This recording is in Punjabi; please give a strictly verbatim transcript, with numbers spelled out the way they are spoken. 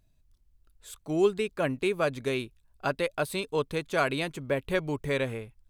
ਸਕੂਲ ਦੀ ਘੰਟੀ ਵੱਜ ਗਈ ਅਤੇ ਅਸੀਂ ਉੱਥੇ ਝਾੜੀਆਂ 'ਚ ਬੈਠੇ ਬੂੱਠੇ ਰਹੇ.